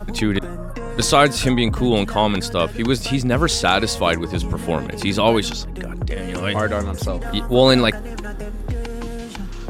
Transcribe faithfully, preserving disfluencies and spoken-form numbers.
attitude. Besides him being cool and calm and stuff, he was he's never satisfied with his performance. He's always just like, God damn, you know, like, hard on himself. Well, and like